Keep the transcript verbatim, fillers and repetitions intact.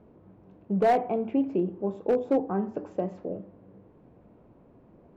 That entreaty was also unsuccessful.